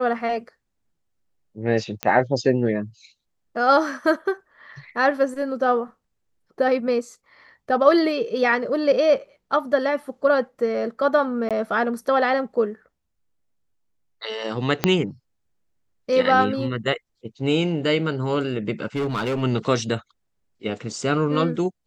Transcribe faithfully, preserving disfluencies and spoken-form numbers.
ولا حاجة. ماشي، انت عارفة سنه يعني. اه. عارفة سنه طبعا. طيب ماشي. طب قول لي يعني قول لي ايه افضل لاعب في كرة القدم في على مستوى العالم كله؟ آه، هما اتنين. ايه بقى يعني هما مين؟ دا اتنين دايما هو اللي بيبقى فيهم عليهم النقاش ده، يا كريستيانو امم رونالدو